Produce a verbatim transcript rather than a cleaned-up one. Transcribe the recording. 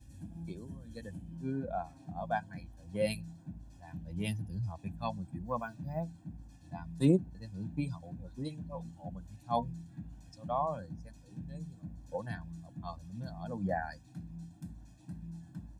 Kiểu, gia đình cứ, ờ, ở ban này thời gian, làm thời gian xem thử hợp hay không rồi chuyển qua ban khác, làm tiếp để xem thử khí hậu thời tiết nó có ủng hộ mình hay không. Sau đó rồi xem thử nếu như mà chỗ nào mà hợp hợp thì mình mới ở lâu dài.